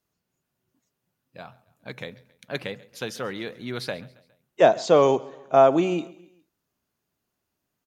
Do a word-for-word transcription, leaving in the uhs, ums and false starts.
Yeah. Okay. Okay. So sorry, you you were saying? Yeah. So uh, we